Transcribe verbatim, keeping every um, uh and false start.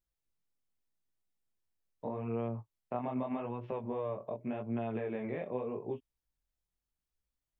और सामान वामान वो सब अपने अपने ले लेंगे, और उस